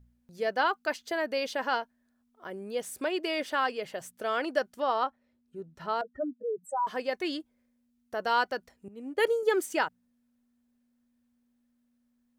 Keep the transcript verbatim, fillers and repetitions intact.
यदा कश्चन देशः अन्यस्मै देशाय शस्त्राणि दत्त्वा युद्धार्थं प्रोत्साहयति तदा तत् निन्दनीयं स्यात्।